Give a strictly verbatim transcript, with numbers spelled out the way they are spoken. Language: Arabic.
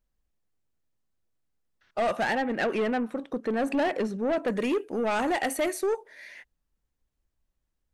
اه فانا من أو... يعني انا المفروض كنت نازله اسبوع تدريب وعلى اساسه